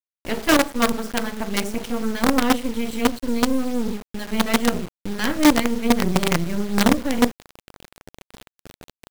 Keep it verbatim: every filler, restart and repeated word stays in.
Eu tenho uma música na cabeça que eu não acho de jeito nenhum. Na verdade, eu, na verdade, verdadeira, eu não parei.